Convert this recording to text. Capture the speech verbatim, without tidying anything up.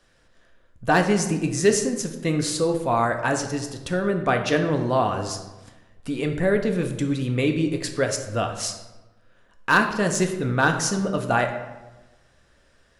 That is, the existence of things so far as it is determined by general laws. The imperative of duty may be expressed thus: act as if the maxim of thy